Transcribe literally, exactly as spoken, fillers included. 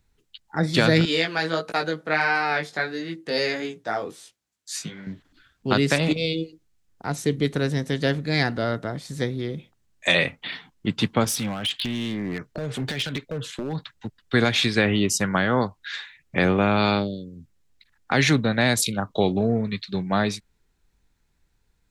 A Que a- X R E é mais voltada para estrada de terra e tal. sim. Por isso Até que a C B trezentos deve ganhar da, da X R E. é. E tipo assim, eu acho que com questão de conforto, p- pela X R E ser maior, ela ajuda, né, assim, na coluna e tudo mais.